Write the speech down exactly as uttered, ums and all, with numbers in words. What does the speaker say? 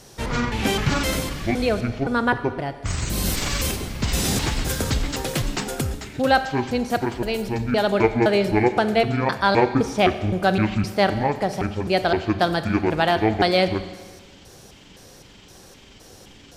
Dios, forma Prat. Pula sense precedents d'elaborar des de la pandèmia a l'A P set, un camí extern que s'ha estudiat al matí del Barberà del Vallès.